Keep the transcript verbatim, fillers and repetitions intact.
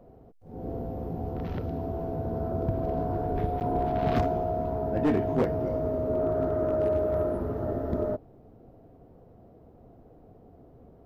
I did it quick, though.